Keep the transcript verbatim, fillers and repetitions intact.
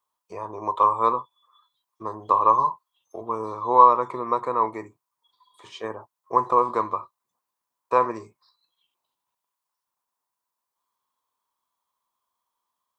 يعني مطهّرة من ضهرها، وهو راكب المكنة وجري في الشارع وأنت واقف جنبها، تعمل إيه؟